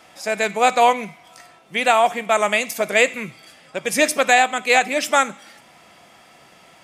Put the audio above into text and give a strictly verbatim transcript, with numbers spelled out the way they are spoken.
seit ein paar Tagen wieder auch im Parlament vertreten. Der Bezirksparteiobmann Gerhard Hirschmann